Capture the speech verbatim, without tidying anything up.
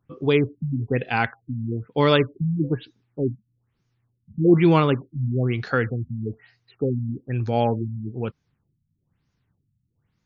ways to get active or like just like what would you want to like really encourage them to like stay involved in what